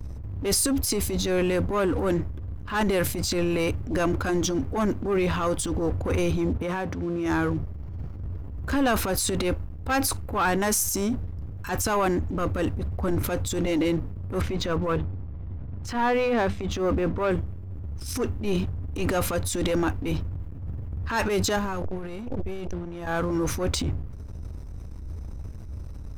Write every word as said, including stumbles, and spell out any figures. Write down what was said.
ɓe subti fijirle bol on ha nder fijirle ngam kanjum on ɓuri hawtugo ko'e himɓe ha duniyaaru. Kala fattude pat ko a nasti a tawan babal ɓikkon fattude ɗen ɗo fija bol. Tariha fijoɓe bol fuɗɗi iga fattude maɓɓe ha ɓe jaha gure be duniyaaru no foti.